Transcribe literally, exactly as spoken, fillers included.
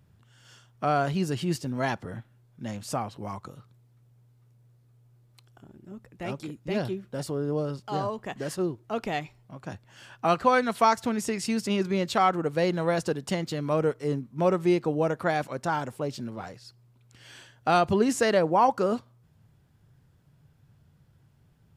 Uh, he's a Houston rapper named Sauce Walka. Uh, okay. Thank okay. you. Thank yeah, you. That's what it was. Oh, yeah. okay. That's who. Okay. Okay. Uh, according to Fox twenty-six Houston, he is being charged with evading arrest or detention, motor in motor vehicle, watercraft, or tire deflation device. Uh, police say that Walker